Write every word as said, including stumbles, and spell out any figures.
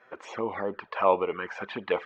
It's so hard to tell, but it makes such a difference.